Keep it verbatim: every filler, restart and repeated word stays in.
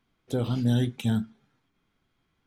américain